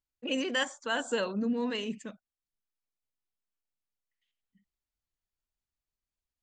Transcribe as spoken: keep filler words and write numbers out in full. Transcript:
Depende da situação, no momento.